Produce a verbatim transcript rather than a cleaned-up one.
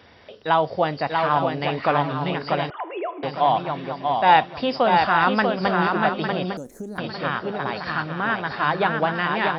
เราควรจะทำในกรณีในกรณียกออกแต่พี่ส่วนค้ามันมันมีอุบัติเหตุเกิดขึ้นหลายครั้งหลายครั้งมากนะคะอย่างวันนั้นเนี่ย